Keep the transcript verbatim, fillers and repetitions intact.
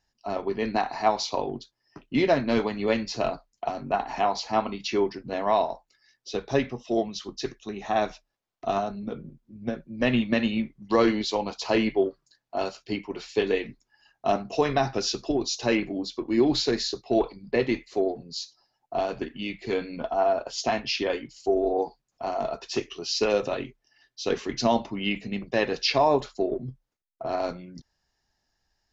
uh, within that household, you don't know when you enter um, that house how many children there are. So paper forms will typically have um, m many, many rows on a table uh, for people to fill in. Um, POIMAPA supports tables, but we also support embedded forms uh, that you can uh, instantiate for uh, a particular survey. So, for example, you can embed a child form um,